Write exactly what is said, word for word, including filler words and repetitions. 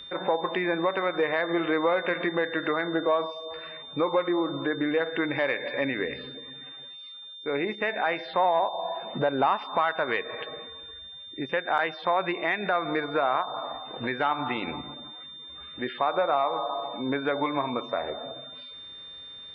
properties and whatever they have will revert ultimately to him, because nobody would be left to inherit anyway. So he said, I saw the last part of it. He said, I saw the end of Mirza Nizamdeen, the father of Mirza Gul Muhammad Sahib.